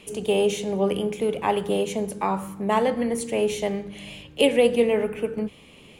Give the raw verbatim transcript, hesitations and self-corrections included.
Investigation will include allegations of maladministration, irregular recruitment,